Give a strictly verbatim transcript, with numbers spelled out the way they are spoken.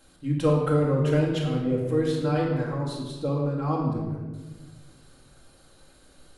You told Colonel Trench on your first night in the House of Stone and Omdurman.